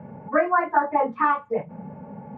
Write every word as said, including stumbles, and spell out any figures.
Ring lights are fantastic.